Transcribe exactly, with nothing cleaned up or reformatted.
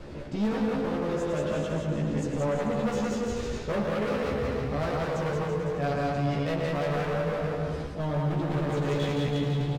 Deal with the judgment in his four images. Don't worry, I will have the end on video presentation.